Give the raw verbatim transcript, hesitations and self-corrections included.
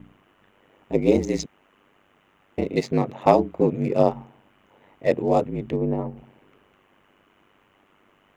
against this is not how good we are at what we do now.